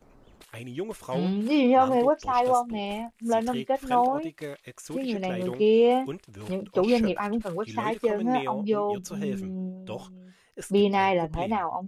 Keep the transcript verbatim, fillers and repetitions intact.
Eine junge Frau ví dụ như website của ông nè, lên ông kết nối với người này người kia, những chủ doanh nghiệp ai cũng cần website hết trơn á, ông vô bê en i là thế nào ông